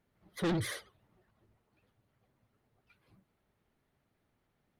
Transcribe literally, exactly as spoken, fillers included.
fünf